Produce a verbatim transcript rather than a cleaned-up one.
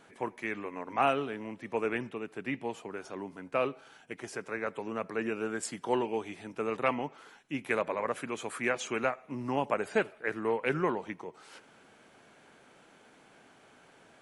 porque lo normal en un tipo de evento de este tipo sobre salud mental es que se traiga toda una pléyade de psicólogos y gente del ramo y que la palabra filosofía suela no aparecer, es lo, es lo lógico.